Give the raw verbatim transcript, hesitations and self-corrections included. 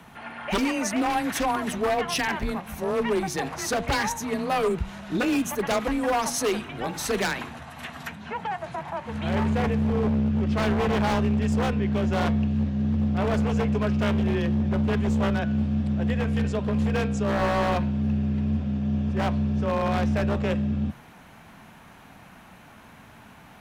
He is nine times world champion for a reason. Sebastian Loeb leads the W R C once again. I decided to, to try really hard in this one because uh, I was losing too much time in the, in the previous one. I, I didn't feel so confident, so uh, yeah, so I said okay.